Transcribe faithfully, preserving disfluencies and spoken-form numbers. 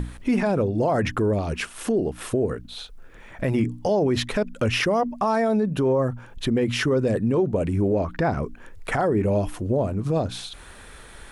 He had a large garage full of Fords, and he always kept a sharp eye on the door to make sure that nobody who walked out carried off one of us.